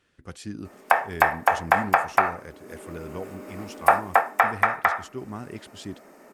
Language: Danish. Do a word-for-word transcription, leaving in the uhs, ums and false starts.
partiet, øh, og som lige nu forsøger at, at få lavet loven endnu strammere. De vil have, at der skal stå meget eksplicit,